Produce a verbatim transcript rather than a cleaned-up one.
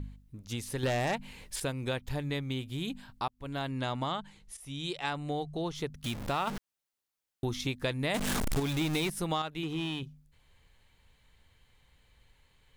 जिसलै संगठन ने मिगी अपना नमां सी ऐम्म ओ घोशत कीता, खुशी कन्नै फुल्ली नेईं समाऽ दी ही।